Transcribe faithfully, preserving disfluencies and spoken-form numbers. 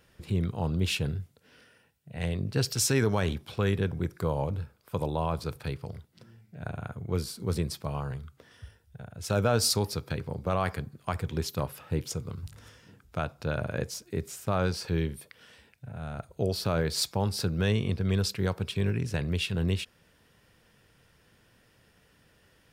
him on mission, and just to see the way he pleaded with God for the lives of people uh, was was inspiring. Uh, so those sorts of people, but I could I could list off heaps of them. But uh, it's it's those who've uh, also sponsored me into ministry opportunities and mission initiatives.